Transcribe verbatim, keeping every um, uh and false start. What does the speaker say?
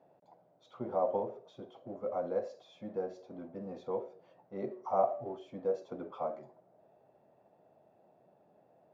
Struharov se trouve à à l'est-sud-est de Benešov et à au sud-est de Prague.